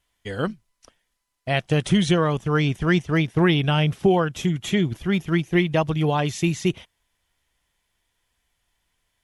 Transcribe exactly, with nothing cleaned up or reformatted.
here at uh, two oh three, three three three, nine four two two, three three three W I C C.